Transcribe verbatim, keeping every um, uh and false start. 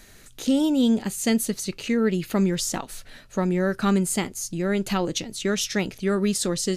gaining a sense of security from yourself, from your common sense, your intelligence, your strength, your resources,